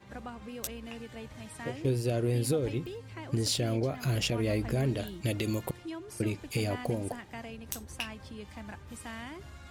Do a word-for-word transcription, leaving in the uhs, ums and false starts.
okuzaala enzoli nsangwa ansharu ya Uganda na Democratic ya Congo.